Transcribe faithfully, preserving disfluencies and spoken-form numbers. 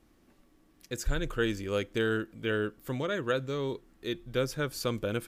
it's kind of crazy. Like they're they're from what I read though, it does have some benefits